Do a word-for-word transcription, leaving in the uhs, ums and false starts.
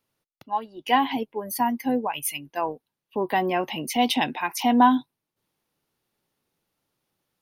我而家喺半山區衛城道，附近有停車場泊車嗎